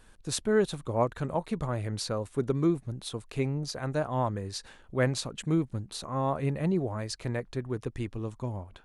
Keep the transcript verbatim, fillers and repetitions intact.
The Spirit of God can occupy himself with the movements of kings and their armies when such movements are in any wise connected with the people of God.